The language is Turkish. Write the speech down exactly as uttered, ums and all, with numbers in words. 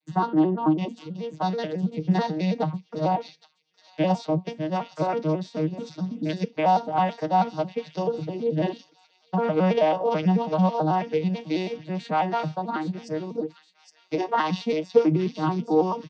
İnsanların oynayışçılığı insanlar üzüntülenmeye de hakkı var. Biraz sohbet eder, kadar doğru söylüyorsun. Müzik biraz arkadan hafif dolu söylenir. Ama böyle oynamalı havalar, benim bir rüşerler falan güzel olur. Bir de ben şey söyleyeceğim, bu